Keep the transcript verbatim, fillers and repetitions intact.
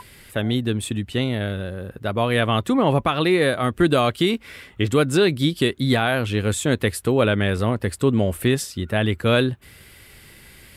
Famille de M. Lupien, euh, d'abord et avant tout, mais on va parler euh, un peu de hockey. Et je dois te dire, Guy, que hier, j'ai reçu un texto à la maison, un texto de mon fils. Il était à l'école.